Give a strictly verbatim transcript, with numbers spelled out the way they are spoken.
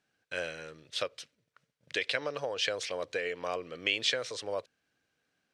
Så att det kan man ha en känsla av att det är i Malmö. Min känsla som har varit